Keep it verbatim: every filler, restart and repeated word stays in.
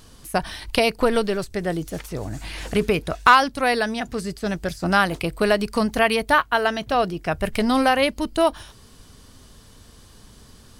che è quello dell'ospedalizzazione. Ripeto, altro è la mia posizione personale, che è quella di contrarietà alla metodica, perché non la reputo